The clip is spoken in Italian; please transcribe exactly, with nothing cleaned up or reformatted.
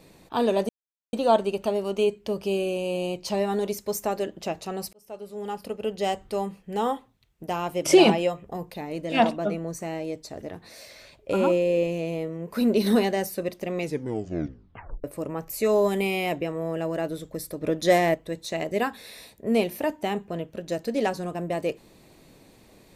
Allora, ti ti ricordi che ti avevo detto che ci avevano rispostato, cioè ci hanno spostato su un altro progetto, no? Da Sì, febbraio, ok, della roba dei certo. musei, eccetera. Ah, E quindi noi adesso per tre mesi abbiamo fatto formazione, abbiamo lavorato su questo progetto, eccetera. Nel frattempo, nel progetto di là sono cambiate